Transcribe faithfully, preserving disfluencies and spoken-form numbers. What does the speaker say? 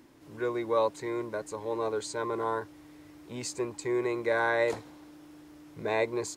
really well tuned. That's a whole nother seminar. Easton Tuning Guide, Magnus